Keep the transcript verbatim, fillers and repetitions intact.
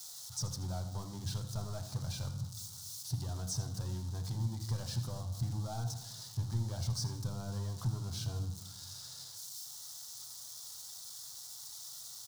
szaci világban mégis aztán a legkevesebb figyelmet szenteljünk neki. Mindig keressük a pirulát, és a bringások szerintem erre ilyen különösen